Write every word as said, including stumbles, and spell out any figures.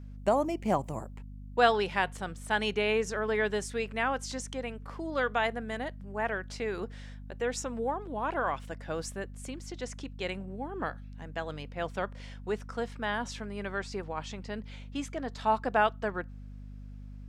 Bellamy Palethorpe. Well, we had some sunny days earlier this week. Now it's just getting cooler by the minute, wetter too. But there's some warm water off the coast that seems to just keep getting warmer. I'm Bellamy Palethorpe with Cliff Mass from the University of Washington. He's going to talk about the re-